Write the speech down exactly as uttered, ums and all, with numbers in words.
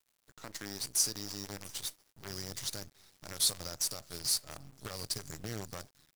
countries and cities even, which is really interesting. I know some of that stuff is um, relatively new, but